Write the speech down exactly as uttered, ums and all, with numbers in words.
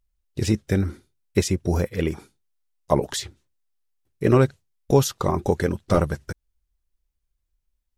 Ja sitten esipuhe eli aluksi. En ole koskaan kokenut tarvetta